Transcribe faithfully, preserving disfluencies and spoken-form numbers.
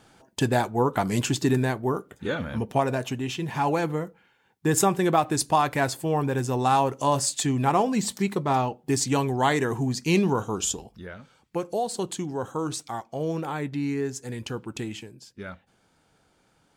to that work. I'm interested in that work. Yeah, man. I'm a part of that tradition. However, there's something about this podcast forum that has allowed us to not only speak about this young writer who's in rehearsal, yeah, but also to rehearse our own ideas and interpretations. Yeah.